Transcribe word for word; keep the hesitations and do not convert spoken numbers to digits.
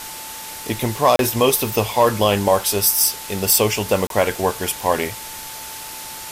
It comprised most of the hardline Marxists in the Social Democratic Workers' Party.